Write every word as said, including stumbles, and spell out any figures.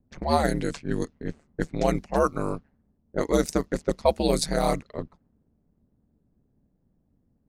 mind if you if if one partner, if the if the couple has had a